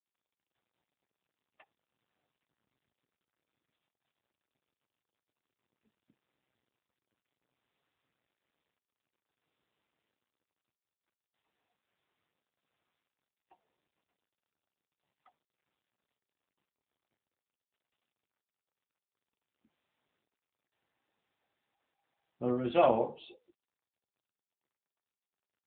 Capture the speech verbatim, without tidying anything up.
The results